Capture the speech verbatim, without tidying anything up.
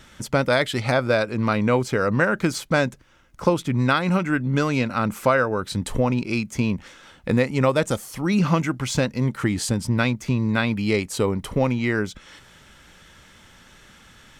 spent, I actually have that in my notes here. America's spent close to nine hundred million dollars on fireworks in twenty eighteen. And that, you know, that's a three hundred percent increase since nineteen ninety-eight. So in twenty years.